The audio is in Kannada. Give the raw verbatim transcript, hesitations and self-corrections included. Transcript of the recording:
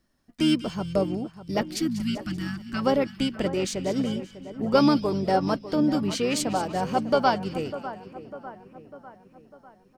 ತೀಬ್ ಹಬ್ಬವು ಲಕ್ಷದ್ವೀಪದ ಕವರಟ್ಟಿ ಪ್ರದೇಶದಲ್ಲಿ ಉಗಮಗೊಂಡ ಮತ್ತೊಂದು ವಿಶೇಷವಾದ ಹಬ್ಬವಾಗಿದೆ.